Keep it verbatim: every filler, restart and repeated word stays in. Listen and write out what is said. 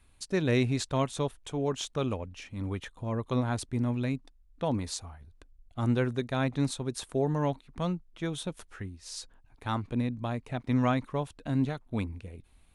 Still, he starts off towards the lodge in which Coracle has been of late domiciled, under the guidance of its former occupant, Joseph Preece, accompanied by Captain Rycroft and Jack Wingate.